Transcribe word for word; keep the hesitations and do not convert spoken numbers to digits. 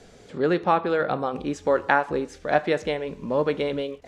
It's really popular among esports athletes for F P S gaming, MOBA gaming,